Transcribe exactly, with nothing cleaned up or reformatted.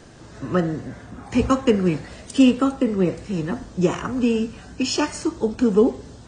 mình hay có kinh nguyệt, khi có kinh nguyệt thì nó giảm đi cái xác suất ung thư vú.